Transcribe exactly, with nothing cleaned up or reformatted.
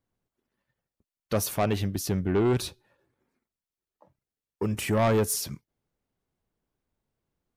Das fand ich ein bisschen blöd. Und ja, jetzt